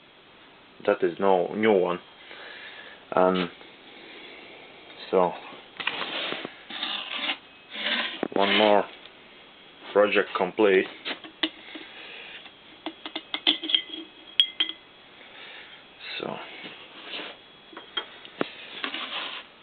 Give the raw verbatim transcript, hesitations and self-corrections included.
that is no new one. And so one more project complete. So